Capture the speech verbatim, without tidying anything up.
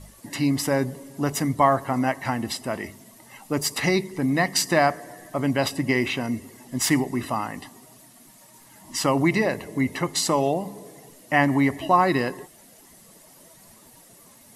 The team said, let's embark on that kind of study. Let's take the next step of investigation and see what we find. So we did. We took Soul and we applied it